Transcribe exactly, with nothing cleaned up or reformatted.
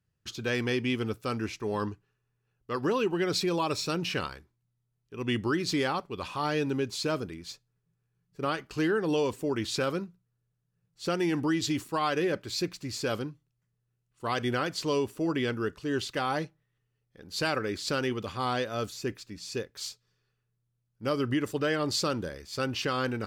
today, maybe even a thunderstorm. But really, we're going to see a lot of sunshine. It'll be breezy out with a high in the mid seventies. Tonight, clear and a low of forty-seven. Sunny and breezy Friday up to sixty-seven. Friday night, low forty under a clear sky. And Saturday, sunny with a high of sixty-six. Another beautiful day on Sunday. Sunshine and a